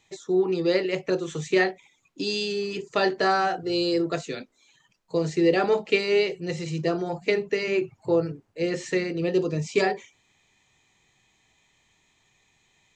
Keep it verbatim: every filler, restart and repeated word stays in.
su nivel estratosocial y falta de educación. Consideramos que necesitamos gente con ese nivel de potencial